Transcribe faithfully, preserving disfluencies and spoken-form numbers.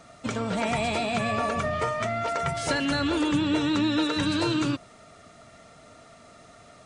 तो है सनम।